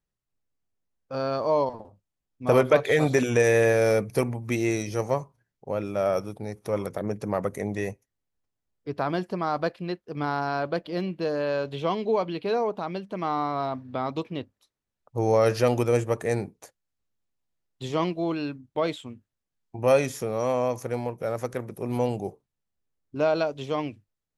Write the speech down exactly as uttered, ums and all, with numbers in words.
اه آه، طب مع الباك اند فتح. اللي بتربط بيه ايه، جافا ولا دوت نت، ولا اتعاملت مع باك اند ايه؟ اتعاملت مع باك نت مع باك اند آه، ديجانجو قبل كده، واتعاملت مع مع دوت نت. هو جانجو ده مش باك اند؟ ديجانجو البايثون. بايثون، اه فريم ورك، انا فاكر بتقول مونجو. لا لا، ديجانجو.